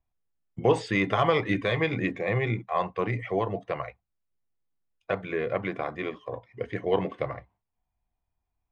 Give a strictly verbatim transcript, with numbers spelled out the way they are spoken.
بص، يتعمل يتعمل يتعمل عن طريق حوار مجتمعي. قبل قبل تعديل القرار يبقى في حوار مجتمعي.